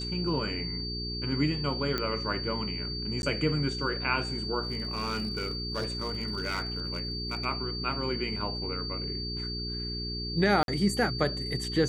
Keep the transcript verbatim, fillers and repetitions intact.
tingling. And then we didn't know later that was Rhydonium. And he's like giving the story as he's working on the Rhydonium reactor. Like not not, not really being helpful there, buddy. No, he's not. But it's just